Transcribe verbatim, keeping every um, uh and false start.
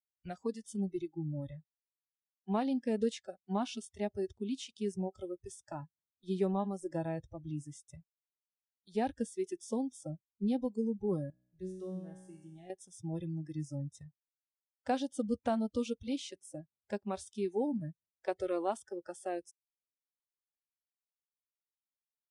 находится на берегу моря. Маленькая дочка Маша стряпает куличики из мокрого песка, ее мама загорает поблизости. Ярко светит солнце, небо голубое, бездонное соединяется с морем на горизонте. Кажется, будто оно тоже плещется, как морские волны, которые ласково касаются